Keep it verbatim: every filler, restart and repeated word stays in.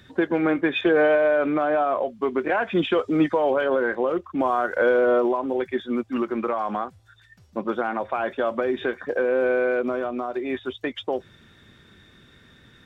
Op dit moment is uh, nou ja, op bedrijfsniveau heel erg leuk, maar uh, landelijk is het natuurlijk een drama. Want we zijn al vijf jaar bezig uh, nou ja, naar de eerste stikstof